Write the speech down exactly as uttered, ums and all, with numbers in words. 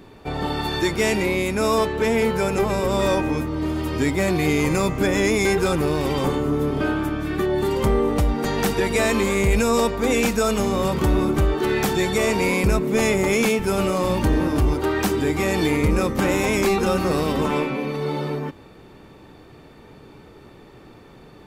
Digenino peidonovo, digenino peidonovo, digenino peidonovo, digenino peidonovo, digenino peidonovo.